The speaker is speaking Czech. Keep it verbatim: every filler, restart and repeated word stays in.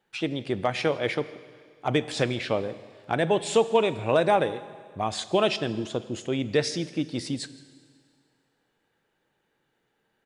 návštěvníky vašeho e-shopu, aby přemýšleli, anebo cokoliv hledali, vás v konečném důsledku stojí desítky tisíc